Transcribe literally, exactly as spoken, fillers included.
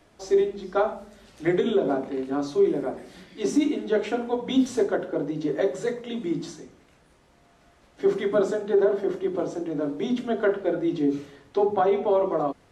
syringe का needle लगाते हैं, जहां सुई लगाते हैं, इसी इंजेक्शन को बीच से कट कर दीजिए, एग्जैक्टली बीच से, फिफ्टी परसेंट इधर फिफ्टी परसेंट इधर, बीच में कट कर दीजिए तो पाइप और बड़ा